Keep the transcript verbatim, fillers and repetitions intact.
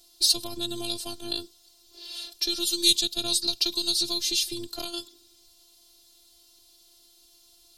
rysowane, namalowane. Czy rozumiecie teraz, dlaczego nazywał się Świnka?